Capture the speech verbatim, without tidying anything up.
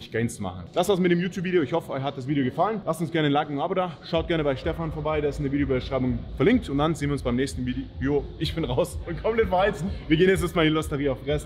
Gains zu machen. Das war's mit dem YouTube-Video. Ich hoffe, euch hat das Video gefallen. Lasst uns gerne ein Like und ein Abo da. Schaut gerne bei Stefan vorbei, der ist in der Videobeschreibung verlinkt. Und dann sehen wir uns beim nächsten Video. Ich bin raus und komplett verheizen. Wir gehen jetzt erstmal in die Losteria auf Fressen.